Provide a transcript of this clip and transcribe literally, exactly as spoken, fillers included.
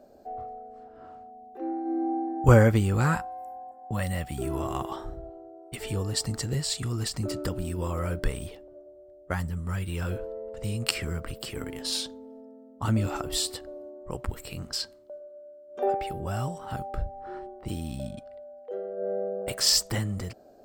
Wherever you're at, whenever you are. If you're listening to this, you're listening to W R O B, Random Radio for the Incurably Curious. I'm your host, Rob Wickings. Hope you're well. Hope the extended